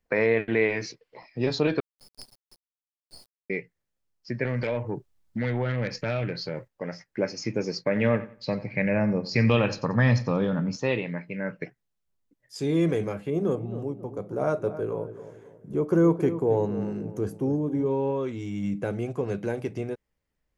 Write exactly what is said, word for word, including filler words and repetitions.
papeles. Yo solito sí tengo un trabajo muy bueno, estable, o sea, con las clasecitas de español, son generando cien dólares por mes, todavía una miseria, imagínate. Sí, me imagino, es muy poca plata, pero yo creo que con tu estudio y también con el plan que tienes